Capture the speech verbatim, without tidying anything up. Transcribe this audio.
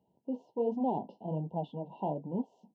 This was not an impression of hardness,